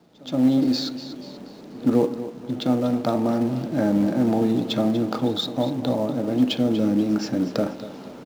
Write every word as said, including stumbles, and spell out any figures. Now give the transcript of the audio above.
Changi East Road, Jalan Taman and M O E Changi Coast Outdoor Adventure Learning Centre.